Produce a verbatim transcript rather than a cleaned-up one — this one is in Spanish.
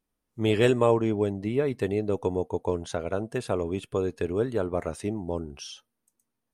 Miguel Mauri Buendía y teniendo como co-consagrantes al obispo de Teruel y Albarracín Mons.